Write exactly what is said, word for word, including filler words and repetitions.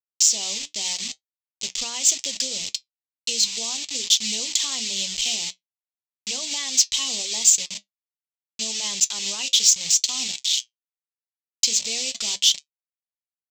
So, then, the prize of the good is one which no time may impair, no man's power lessen, no man's unrighteousness tarnish. 'Tis very Godship.